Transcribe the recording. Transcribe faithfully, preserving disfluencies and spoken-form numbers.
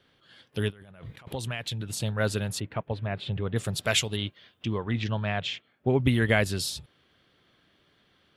They're either going to couples match into the same residency, couples match into a different specialty, do a regional match. What would be your guys'